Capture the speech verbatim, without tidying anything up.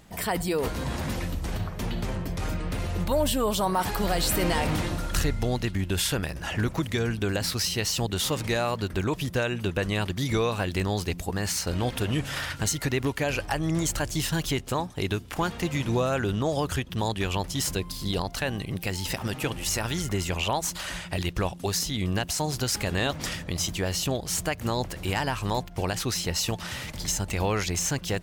Radio. Bonjour Jean-Marc Courage-Sénac. Très bon début de semaine. Le coup de gueule de l'association de sauvegarde de l'hôpital de Bagnères de Bigorre. Elle dénonce des promesses non tenues ainsi que des blocages administratifs inquiétants et de pointer du doigt le non-recrutement d'urgentistes qui entraîne une quasi-fermeture du service des urgences. Elle déplore aussi une absence de scanner, une situation stagnante et alarmante pour l'association qui s'interroge et s'inquiète